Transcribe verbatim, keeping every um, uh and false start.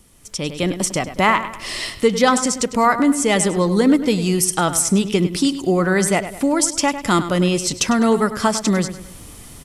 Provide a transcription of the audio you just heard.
taken a step back. The Justice Department says it will limit the use of sneak and peek orders that force tech companies to turn over customers'